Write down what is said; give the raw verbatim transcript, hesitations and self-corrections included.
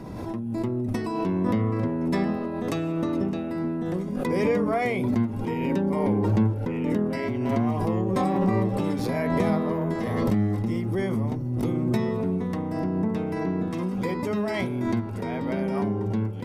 Let it rain, let it pour, let it rain a whole lot of blues. I got on deep river blues. Let the rain drive right on.